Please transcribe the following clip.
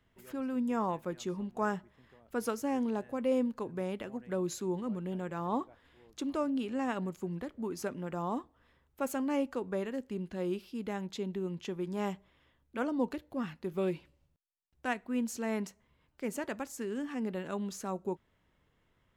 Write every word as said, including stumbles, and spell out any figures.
phiêu lưu nhỏ vào chiều hôm qua. Và rõ ràng là qua đêm cậu bé đã gục đầu xuống ở một nơi nào đó. Chúng tôi nghĩ là ở một vùng đất bụi rậm nào đó. Và sáng nay cậu bé đã được tìm thấy khi đang trên đường trở về nhà. Đó là một kết quả tuyệt vời. Tại Queensland, cảnh sát đã bắt giữ hai người đàn ông sau cuộc